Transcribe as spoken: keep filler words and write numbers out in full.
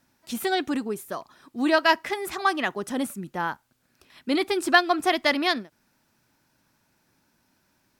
기승을 부리고 있어 우려가 큰 상황이라고 전했습니다. 맨해튼 지방검찰에 따르면